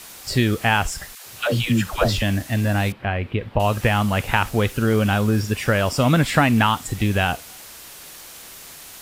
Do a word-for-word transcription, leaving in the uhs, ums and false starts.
to ask a huge question, and then I, I get bogged down like halfway through and I lose the trail. So I'm going to try not to do that.